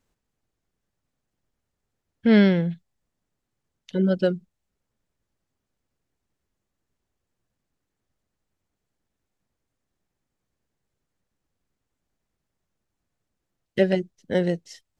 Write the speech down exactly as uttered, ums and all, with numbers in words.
Hmm, anladım. Evet, evet.